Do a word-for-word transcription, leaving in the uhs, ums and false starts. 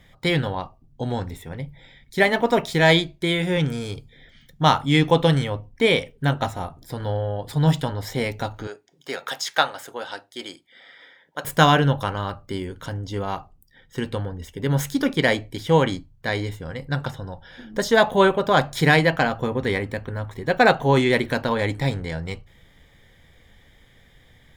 っていうのは思うんですよね。嫌いなことを嫌いっていう風に、まあ言うことによって、なんかさ、その、その人の性格っていうか価値観がすごいはっきり、まあ、伝わるのかなっていう感じはすると思うんですけど、でも好きと嫌いって表裏一体ですよね。なんかその、私はこういうことは嫌いだからこういうことをやりたくなくて、だからこういうやり方をやりたいんだよね。